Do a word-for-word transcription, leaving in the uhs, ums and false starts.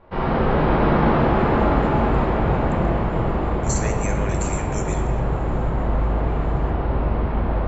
Последние ролики в ютубе.